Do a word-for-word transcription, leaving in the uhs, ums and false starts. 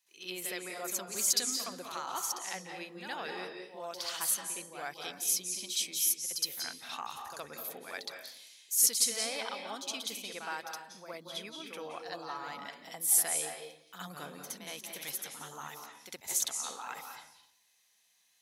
is that we've got some wisdom from the past and we know what hasn't been working, so you can choose a different path going forward. So today I want you to think about when you will draw a line and say, I'm going to make the rest of my life the best of my life.